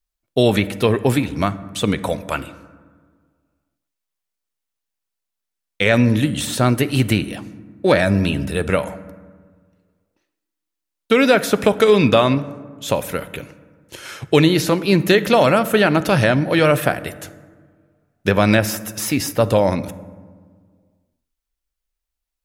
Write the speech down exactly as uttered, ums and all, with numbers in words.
Och Viktor och Vilma som är kompani. En lysande idé och en mindre bra. Då är det dags att plocka undan, sa fröken. Och ni som inte är klara får gärna ta hem och göra färdigt. Det var näst sista dagen.